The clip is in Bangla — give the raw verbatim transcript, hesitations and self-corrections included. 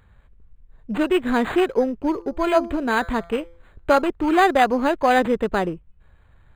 যদি ঘাসের অঙ্কুর উপলব্ধ না থাকে তবে তুলার ব্যবহার করা যেতে পারে।